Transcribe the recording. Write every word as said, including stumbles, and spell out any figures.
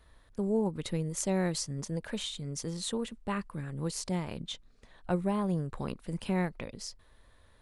The war between the Saracens and the Christians is a sort of background or stage, a rallying point for the characters.